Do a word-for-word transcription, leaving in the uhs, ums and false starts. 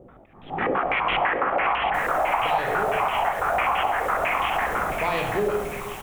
By a board.